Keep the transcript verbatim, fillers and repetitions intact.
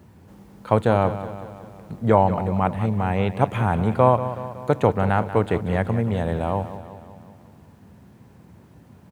เขาจะยอมอนุมัติให้ไหมถ้าผ่านนี่ก็ก็จบแล้วนะโปรเจกต์นี้ก็ไม่มีอะไรแล้ว